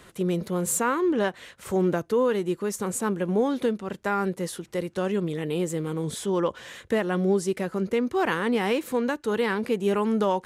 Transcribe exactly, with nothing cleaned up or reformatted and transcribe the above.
Divertimento Ensemble, fondatore di questo ensemble molto importante sul territorio milanese, ma non solo, per la musica contemporanea, e fondatore anche di Rondò,